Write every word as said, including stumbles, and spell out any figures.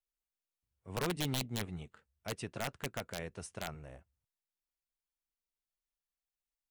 Вроде не дневник, а тетрадка какая-то странная.